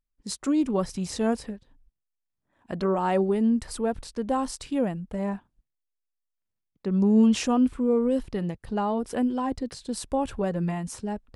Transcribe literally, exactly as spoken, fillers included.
The street was deserted. A dry wind swept the dust here and there. The moon shone through a rift in the clouds and lighted the spot where the man slept.